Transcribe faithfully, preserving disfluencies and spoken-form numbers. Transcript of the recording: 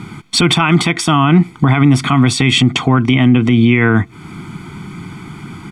So time ticks on. We're having this conversation toward the end of the year.